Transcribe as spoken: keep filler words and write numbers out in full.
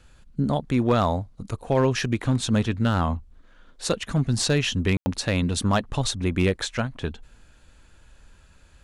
not be well that the quarrel should be consummated now, such compensation being obtained as might possibly be extracted.